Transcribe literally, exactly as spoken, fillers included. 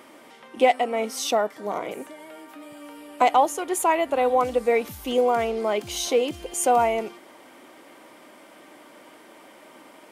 get a nice sharp line. I also decided that I wanted a very feline-like shape, so I am